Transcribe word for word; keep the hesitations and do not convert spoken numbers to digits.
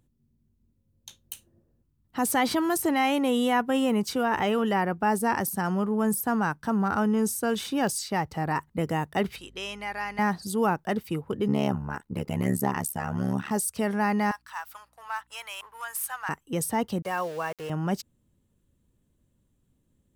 Hasashen masana yanayi ya bayyana cewa a yau Laraba za a samu ruwan sama kan ma'aunin Celsius sha tara daga ƙarfe ɗaya na rana zuwa ƙarfe huɗu na yamma. Daga nan za a samu hasken rana kafin kuma yanayin ruwan sama ya sake dawowa da yammaci.